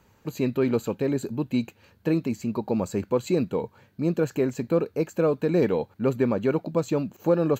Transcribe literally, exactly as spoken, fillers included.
por ciento y los hoteles boutique treinta y cinco coma seis por ciento, mientras que el sector extrahotelero, los de mayor ocupación, fueron los